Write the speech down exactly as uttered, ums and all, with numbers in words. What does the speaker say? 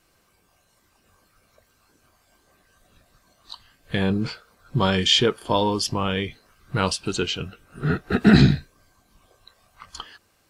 And my ship follows my mouse position.